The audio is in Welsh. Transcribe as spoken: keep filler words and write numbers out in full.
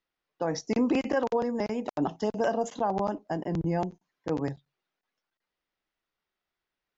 Does dim byd ar ôl ei wneud, ond ateb yr athrawon yn union gywir.